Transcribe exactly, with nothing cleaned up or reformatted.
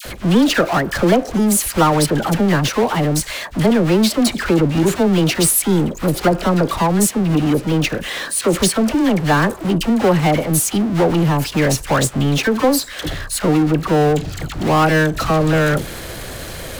Nature art. Collect leaves, flowers, and other natural items, then arrange them to create a beautiful nature scene. Reflect on the calmness and beauty of nature. So for something like that, we can go ahead and see what we have here as far as nature goes. So we would go water, color,